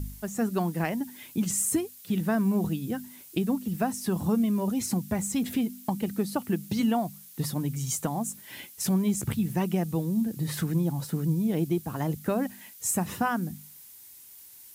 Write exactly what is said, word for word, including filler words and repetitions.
ça se gangrène, il sait qu'il va mourir et donc il va se remémorer son passé. Il fait en quelque sorte le bilan de son existence. Son esprit vagabonde de souvenir en souvenir, aidé par l'alcool. Sa femme